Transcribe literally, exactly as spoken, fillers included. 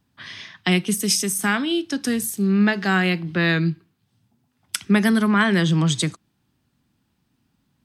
A jak jesteście sami, to to jest mega jakby, mega normalne, że możecie